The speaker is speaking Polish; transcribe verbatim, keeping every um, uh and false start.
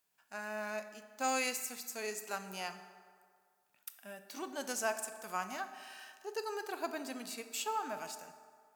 I to jest coś, co jest dla mnie trudne do zaakceptowania, dlatego my trochę będziemy dzisiaj przełamywać ten